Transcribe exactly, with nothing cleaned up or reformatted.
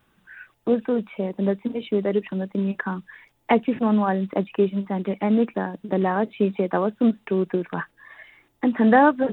Usu che the Latin issue that from the Tinika Active Non-Violence Education Center and the large che that was some to do and Thanda